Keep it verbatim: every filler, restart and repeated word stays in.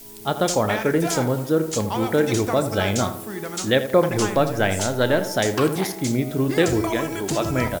आता कोणाकडेन समज जर कंप्युटर घेवपाक जायना, लॅपटॉप घेवपाक जायना जाल्यार सायबर्ज स्किमी थ्रू ते भुरग्यांक घेवपाक मेळटा।